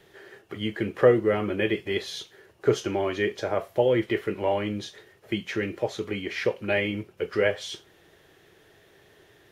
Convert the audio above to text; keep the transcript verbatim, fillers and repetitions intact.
but you can program and edit this, customize it to have five different lines featuring possibly your shop name, address,